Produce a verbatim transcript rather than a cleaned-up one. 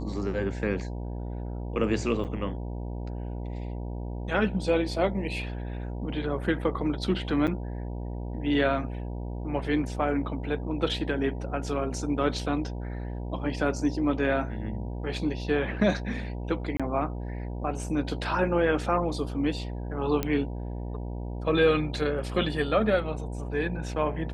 so sehr gefällt. Oder wie hast du das aufgenommen? Ja, ich muss ehrlich sagen, ich würde dir auf jeden Fall komplett zustimmen. Wir haben auf jeden Fall einen kompletten Unterschied erlebt, also als in Deutschland, auch wenn ich da jetzt nicht immer der Mhm. wöchentliche Clubgänger war, war das eine total neue Erfahrung so für mich. Einfach so viel tolle und äh, fröhliche Leute einfach so zu sehen. Es war auf jeden